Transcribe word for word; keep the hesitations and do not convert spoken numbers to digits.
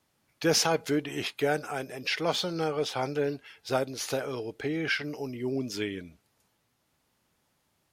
Deshalb würde ich gern ein entschlosseneres Handeln seitens der Europäischen Union sehen.